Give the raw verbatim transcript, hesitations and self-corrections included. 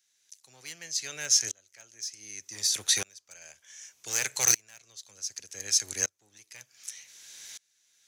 Como bien mencionas, el alcalde sí dio instrucciones para poder coordinarnos con la Secretaría de Seguridad Pública.